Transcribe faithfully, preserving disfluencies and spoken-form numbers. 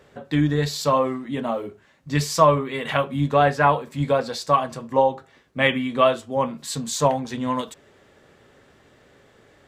do this so, you know, just so it help you guys out. If you guys are starting to vlog, maybe you guys want some songs and you're not